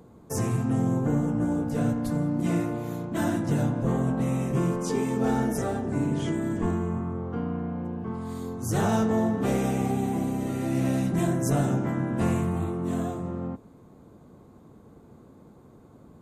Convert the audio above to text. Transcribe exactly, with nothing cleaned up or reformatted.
Zinubuntu byatumye najya mbonera ikibanza mu ijuru, nzamumenya nzamumenya